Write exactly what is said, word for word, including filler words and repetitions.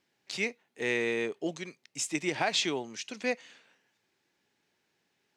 ki e, o gün istediği her şey olmuştur ve